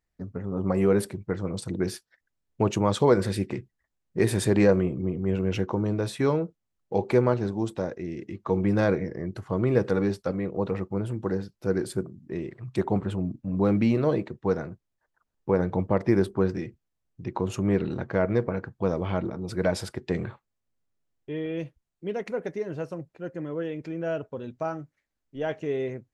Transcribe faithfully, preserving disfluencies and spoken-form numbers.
en personas mayores que en personas tal vez mucho más jóvenes. Así que esa sería mi, mi, mi, mi recomendación. ¿O qué más les gusta eh, eh, combinar en, en tu familia? Tal vez también otra recomendación puede ser eh, que compres un, un buen vino y que puedan, puedan compartir después de, de consumir la carne para que pueda bajar la, las grasas que tenga. Eh, mira, creo que tienes razón. Creo que me voy a inclinar por el pan, ya que